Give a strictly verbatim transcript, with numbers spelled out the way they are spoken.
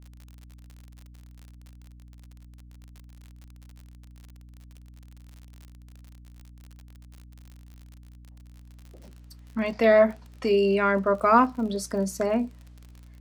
Right there, the yarn broke off. I'm just going to say